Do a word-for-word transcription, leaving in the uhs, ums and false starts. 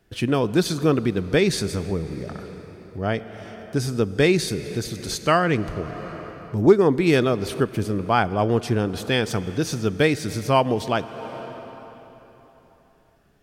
But you know, this is going to be the basis of where we are, right? This is the basis. This is the starting point. But we're going to be in other scriptures in the Bible. I want you to understand something. This is the basis. It's almost like